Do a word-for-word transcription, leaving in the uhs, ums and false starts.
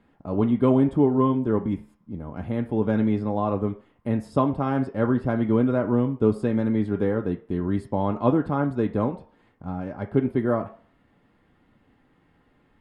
Uh, when you go into a room, there will be, you know, a handful of enemies and a lot of them. And sometimes, every time you go into that room, those same enemies are there. They they respawn. Other times, they don't. Uh, I couldn't figure out.